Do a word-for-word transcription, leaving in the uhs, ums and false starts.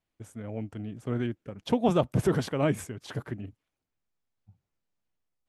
ですね、本当に。それで言ったら、チョコザップとかしかないですよ、近くに。